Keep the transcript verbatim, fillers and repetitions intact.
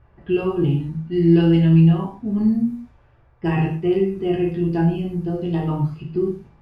Cloughlin lo denominó un cartel de reclutamiento de la longitud